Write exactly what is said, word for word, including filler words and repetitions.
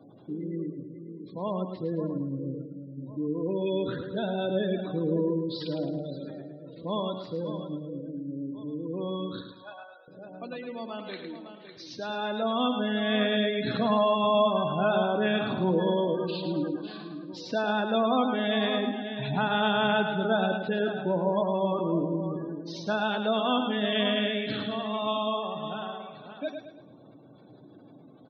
فاطمه دختر کوثر فاطمه حالا اینو با من بگو. سلام ای خواهر خورشید، سلام ای حضرت بارون، سلام ای خواهر.